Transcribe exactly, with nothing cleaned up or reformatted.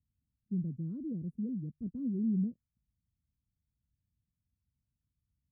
இந்த ஜாதி அரசியல் எப்பதான் ஒழியுமோ?